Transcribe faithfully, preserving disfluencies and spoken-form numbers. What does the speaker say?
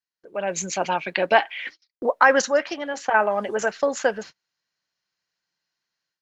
when I was in South Africa. But I was working in a salon. It was a full service